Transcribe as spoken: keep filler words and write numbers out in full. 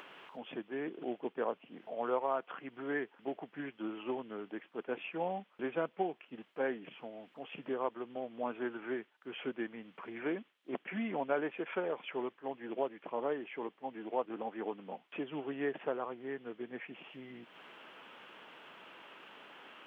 concédées aux coopératives. On leur a attribué beaucoup plus de zones d'exploitation. Les impôts qu'ils payent sont considérablement moins élevés que ceux des mines privées. Et puis, on a laissé faire sur le plan du droit du travail et sur le plan du droit de l'environnement. Ces ouvriers salariés ne bénéficient